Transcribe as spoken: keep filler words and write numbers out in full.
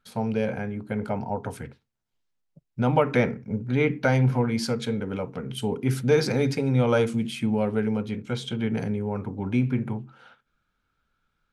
from there and you can come out of it. Number ten, great time for research and development. So if there's anything in your life which you are very much interested in and you want to go deep into,